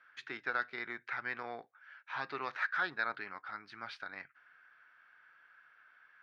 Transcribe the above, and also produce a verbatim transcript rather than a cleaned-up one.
していただけるためのハードルは高いんだなというのは感じましたね。